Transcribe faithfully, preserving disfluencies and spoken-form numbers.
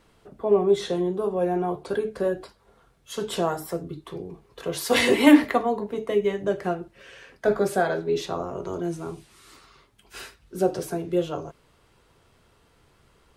po mom mišljenju dovoljan autoritet. Što će ja sad biti tu, troši svoje vrijeme kad mogu biti gdje da kam. Tako sam razmišljala, da ne znam. Zato sam i bježala.